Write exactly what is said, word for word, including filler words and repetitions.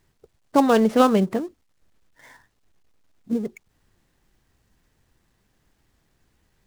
como en ese momento.